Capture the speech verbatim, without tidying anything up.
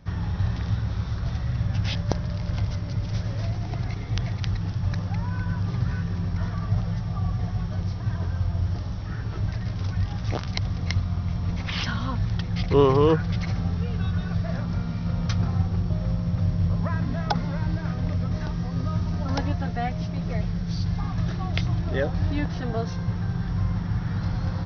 Mm-hmm. Oh, look at the back speaker. Yep. Fugue symbols.